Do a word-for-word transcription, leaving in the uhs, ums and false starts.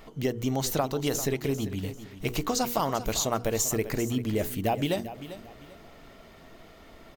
vi ha dimostrato di essere credibile. E che cosa fa una persona per essere credibile e affidabile?